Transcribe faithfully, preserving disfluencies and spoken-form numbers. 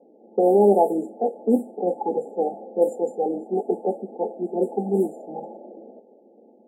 Fue obradista y precursor del socialismo utópico y del comunismo.